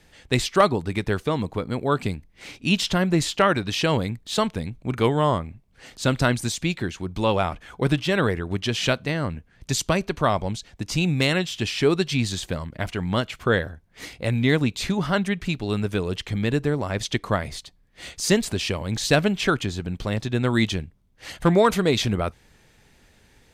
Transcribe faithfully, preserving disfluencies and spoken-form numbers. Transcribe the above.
They struggled to get their film equipment working. Each time they started the showing, something would go wrong. Sometimes the speakers would blow out, or the generator would just shut down. Despite the problems, the team managed to show the Jesus film after much prayer, and nearly two hundred people in the village committed their lives to Christ. Since the showing, seven churches have been planted in the region. For more information about